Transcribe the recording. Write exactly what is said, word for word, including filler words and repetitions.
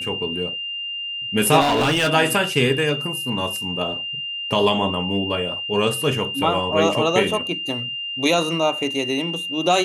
çok oluyor. Mesela Yani Alanya'daysan şeye de yakınsın aslında. Dalaman'a, Muğla'ya. Orası da çok güzel. Ben Ben orayı or- çok oralara çok beğeniyorum. gittim. Bu yazın da Fethiye dediğim bu, bu da